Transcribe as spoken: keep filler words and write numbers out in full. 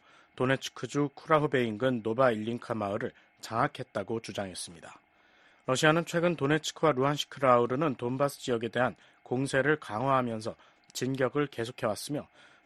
도네츠크주 쿠라흐베 인근 노바일린카 마을을 장악했다고 주장했습니다. 러시아는 최근 도네츠크와 루한스크를 아우르는 돈바스 지역에 대한 공세를 강화하면서 진격을 계속해왔으며